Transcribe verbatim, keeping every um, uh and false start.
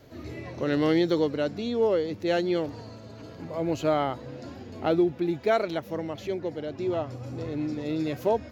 con el movimiento cooperativo. Este año vamos a, a duplicar la formación cooperativa en, en INEFOP.